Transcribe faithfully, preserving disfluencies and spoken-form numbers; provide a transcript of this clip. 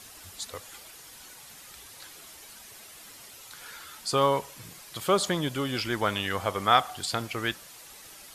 stuff. So the first thing you do usually when you have a map, you center it,